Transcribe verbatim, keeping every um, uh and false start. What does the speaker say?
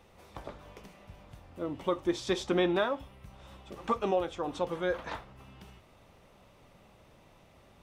And plug this system in now. So I put the monitor on top of it.